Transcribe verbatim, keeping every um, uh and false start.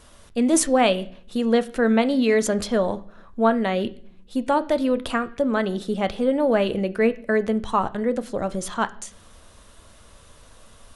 In this way, he lived for many years until, one night, he thought that he would count the money he had hidden away in the great earthen pot under the floor of his hut.